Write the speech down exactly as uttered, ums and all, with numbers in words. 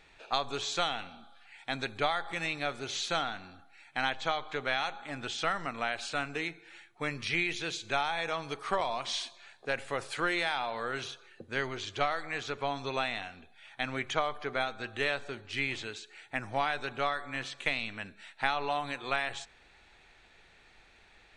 of the sun and the darkening of the sun. And I talked about in the sermon last Sunday when Jesus died on the cross that for three hours there was darkness upon the land. And we talked about the death of Jesus and why the darkness came and how long it lasted.